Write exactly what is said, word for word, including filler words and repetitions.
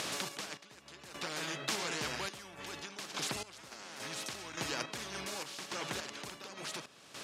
Тупая клетка — это аллегория. Бою в одиночку сложно, история. Ты не можешь управлять, потому что